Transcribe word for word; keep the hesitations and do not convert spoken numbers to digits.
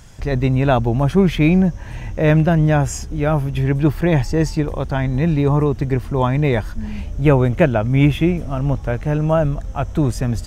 Qegħdin jilagħbu ma' xulxin dan jas jaf ġribdu freħ sess jilqot għajn li joħru tigriflu għajnejh jew inkella miexi għal mod tal-kelma hemm attus hemm